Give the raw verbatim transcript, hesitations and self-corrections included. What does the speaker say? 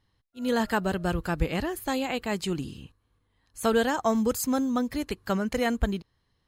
Inilah kabar baru K B R, saya Eka Juli. Saudara Ombudsman mengkritik Kementerian Pendidikan